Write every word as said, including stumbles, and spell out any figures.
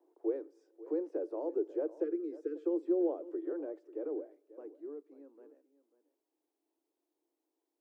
Quince. Quince has all the jet-setting essentials you'll want for your next getaway, like European linen,